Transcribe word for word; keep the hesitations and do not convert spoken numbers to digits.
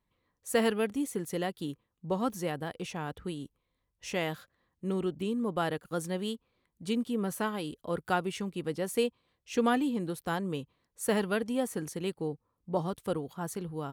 سہروردی سلسلہ کی بہت زیادہ اشاعت ہوئی شیخ نورالدین مبارک غزنوی جن کی مساعی اور کاوشوں کی وجہ سے شمالی ہندوستان میں سہروردیہ سلسلے کو بہت فروغ حاصل ہوا ۔